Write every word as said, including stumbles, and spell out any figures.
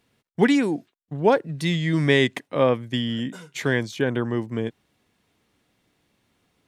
What do you what do you make of the transgender movement?